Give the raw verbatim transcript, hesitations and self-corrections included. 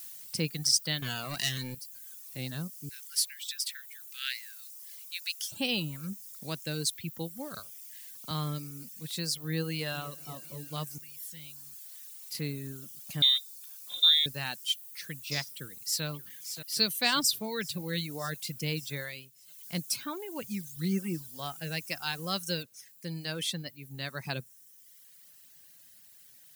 taken to steno, and, you know, the listeners just heard your bio. You became what those people were, um, which is really a, a, a lovely thing to kind of that trajectory. So, so fast forward to where you are today, Jerry, and tell me what you really love. Like, I love the the notion that you've never had a